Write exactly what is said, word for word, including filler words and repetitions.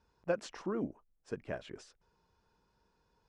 "That's true," said Cassius.